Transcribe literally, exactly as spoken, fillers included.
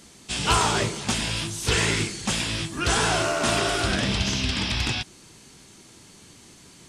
I see blood.